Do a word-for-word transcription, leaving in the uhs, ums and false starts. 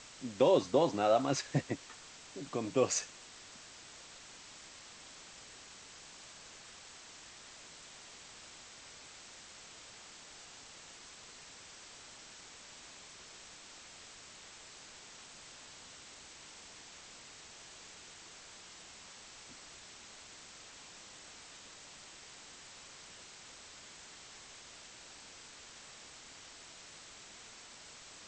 Dos, dos, nada más. Con dos.